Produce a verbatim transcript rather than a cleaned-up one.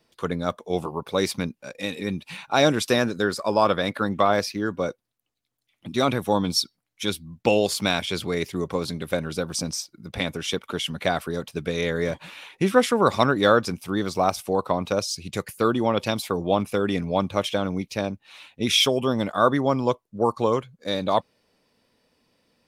putting up over replacement. And, and I understand that there's a lot of anchoring bias here, but D'Onta Foreman's just bowl smashed his way through opposing defenders ever since the Panthers shipped Christian McCaffrey out to the Bay Area. He's rushed over one hundred yards in three of his last four contests. He took thirty-one attempts for one thirty and one touchdown in week ten. He's shouldering an R B one look workload and op-